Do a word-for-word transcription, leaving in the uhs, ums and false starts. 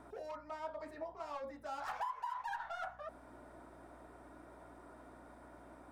พูดมากก็ไม่ใช่พวกเราสิจ๊ะ